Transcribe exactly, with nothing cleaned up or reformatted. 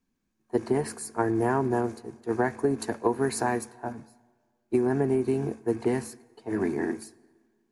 The discs are now mounted directly to oversized hubs, eliminating the disc carriers.